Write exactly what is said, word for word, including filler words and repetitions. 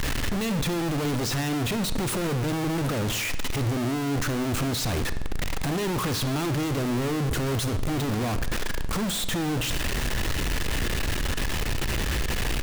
Ned turned to wave his hand just before a bend in the gulch hid the mule train from sight, and then Chris mounted and rode towards the pointed rock, close to which